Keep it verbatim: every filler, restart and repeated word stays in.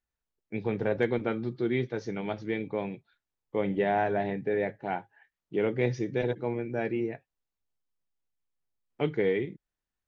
encontrarte con tantos turistas, sino más bien con, con ya la gente de acá. Yo lo que sí te recomendaría, ok,